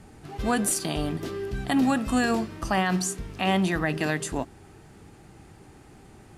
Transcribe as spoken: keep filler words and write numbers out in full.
wood stain, and wood glue, clamps, and your regular tool.